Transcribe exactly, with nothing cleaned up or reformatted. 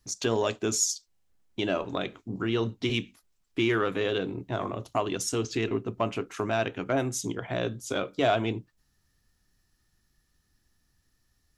still like this, you know, like real deep fear of it. And I don't know, it's probably associated with a bunch of traumatic events in your head. So yeah, I mean,